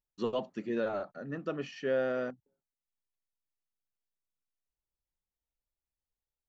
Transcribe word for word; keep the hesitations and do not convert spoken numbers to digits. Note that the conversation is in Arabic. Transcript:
بالظبط كده، ان انت مش